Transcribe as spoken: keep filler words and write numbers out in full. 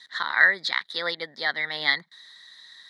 Har, ejaculated the other man.